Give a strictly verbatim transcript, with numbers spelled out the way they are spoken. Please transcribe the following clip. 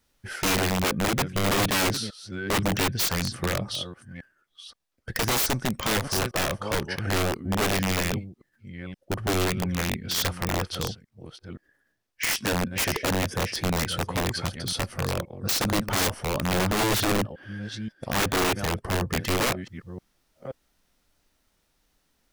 feeling that maybe the ladies wouldn't do the same for us. Because there's something powerful about a culture who willingly, would willingly suffer a little. Then should any of their teammates or colleagues have to suffer a lot. There's something powerful, and the reason I believe they would probably do that